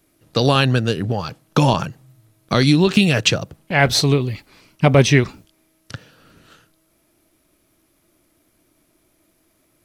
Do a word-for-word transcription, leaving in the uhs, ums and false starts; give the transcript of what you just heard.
the lineman that you want, gone. Are you looking at Chubb? Absolutely. How about you?